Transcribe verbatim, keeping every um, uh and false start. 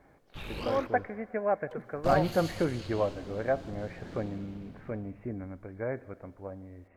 Ну, он так витиевато это сказал. Они там все витиевато говорят, меня вообще Sony, Sony сильно напрягает в этом плане.